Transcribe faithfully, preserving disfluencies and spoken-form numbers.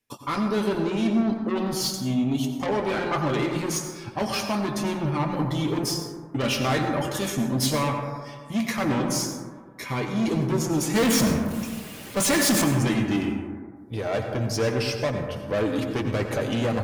andere neben uns, die nicht Power B I machen oder ähnliches, auch spannende Themen haben und die uns überschneidend auch treffen. Und zwar, wie kann uns K I im Business helfen? Was hältst du von dieser Idee? Ja, ich bin sehr gespannt, weil ich bin bei K I ja noch